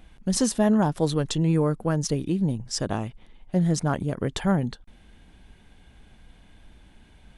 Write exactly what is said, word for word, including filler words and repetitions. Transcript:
"Missus Van Raffles went to New York Wednesday evening," said I, "and has not yet returned."